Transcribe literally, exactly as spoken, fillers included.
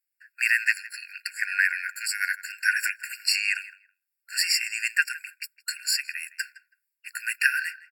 mi rendevo conto che non era una cosa da raccontare troppo in giro, così sei diventato il mio piccolo segreto, e come tale